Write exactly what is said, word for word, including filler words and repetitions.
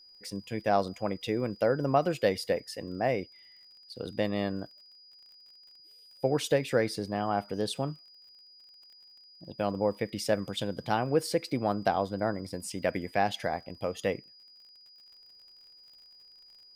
in two thousand twenty-two and third in the Mother's Day Stakes in May. So it's been in four stakes races now after this one. It's been on the board fifty-seven percent of the time with sixty-one thousand earnings in C W Fast Track in Post eight.